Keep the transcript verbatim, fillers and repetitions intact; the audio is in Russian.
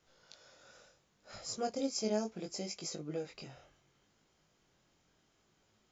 смотреть сериал полицейский с рублевки